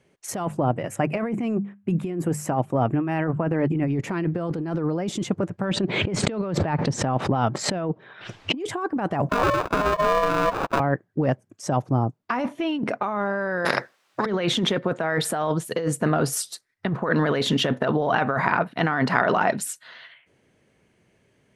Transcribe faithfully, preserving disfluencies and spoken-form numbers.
self-love is. Like everything begins with self-love, no matter whether, you know, you're trying to build another relationship with a person, it still goes back to self-love. So can you talk about that part with self-love? I think our relationship with ourselves is the most important relationship that we'll ever have in our entire lives.